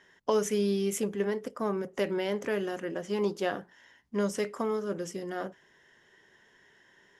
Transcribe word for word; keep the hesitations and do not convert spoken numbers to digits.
o si simplemente como meterme dentro de la relación y ya no sé cómo solucionar.